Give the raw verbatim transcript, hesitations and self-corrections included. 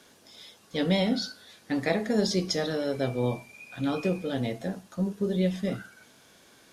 I a més, encara que desitjara de debò anar al teu planeta, com ho podria fer?